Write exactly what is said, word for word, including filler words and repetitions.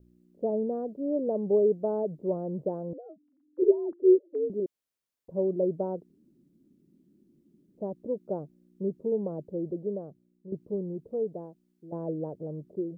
ꯆꯥꯏꯅꯥꯒꯤ ꯂꯝꯕꯣꯏꯕ ꯖꯨꯋꯥꯟꯖꯥꯡꯅ ꯏꯔꯥꯀꯤꯁꯤꯡꯒꯤ ꯅꯤꯡꯊꯧ ꯂꯩꯕꯥꯛ ꯆꯥꯇ꯭ꯔꯨꯛꯀ ꯅꯤꯐꯨ ꯃꯥꯊꯣꯏꯗꯒꯤꯅ ꯅꯤꯐꯨ ꯅꯤꯊꯣꯏꯗ ꯂꯥꯟ ꯂꯥꯛꯂꯝꯈꯤ꯫